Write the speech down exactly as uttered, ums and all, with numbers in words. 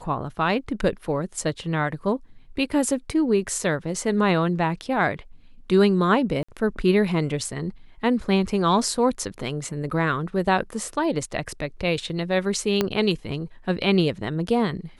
qualified to put forth such an article because of two weeks' service in my own backyard, doing my bit for Peter Henderson and planting all sorts of things in the ground without the slightest expectation of ever seeing anything of any of them again.